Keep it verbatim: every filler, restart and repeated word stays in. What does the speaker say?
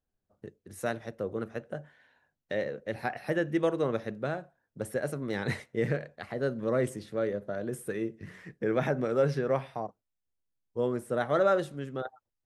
الساحل في حته والجونه في حته. آه، الح- الحتت دي برضه انا بحبها، بس للاسف يعني هي حتت برايسي شويه، فلسه ايه، الواحد ما يقدرش يروحها وهو مستريح، ولا بقى مش مش ما